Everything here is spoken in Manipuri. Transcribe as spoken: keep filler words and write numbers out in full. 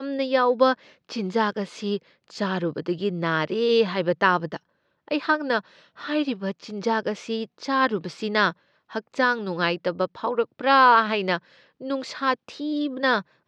ꯌꯥꯝꯅ ꯌꯥꯎꯕ ꯆꯤꯟꯖꯥꯛ ꯑꯁꯤ ꯆꯥꯔꯨꯕꯗꯒꯤ ꯅꯥꯔꯦ ꯍꯥꯏꯕ ꯇꯥꯕꯗ ꯑꯩꯍꯥꯛꯅ ꯍꯥꯏꯔꯤꯕ ꯆꯤꯟꯖꯥꯛ ꯑꯁꯤ ꯆꯥꯔꯨꯕꯁꯤꯅ ꯍꯛꯆꯥꯡ ꯅꯨꯡꯉꯥꯏꯇꯕ ꯐꯥꯎꯔꯛꯄ꯭ꯔꯥ ꯍꯥꯏꯅ ꯅꯨꯡꯁꯥ ꯊꯤꯕꯅ